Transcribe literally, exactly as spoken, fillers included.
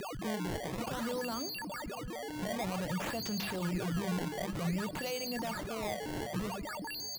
al heel lang. En we hadden ontzettend veel nieuwe en nieuwe kledingen daarvoor.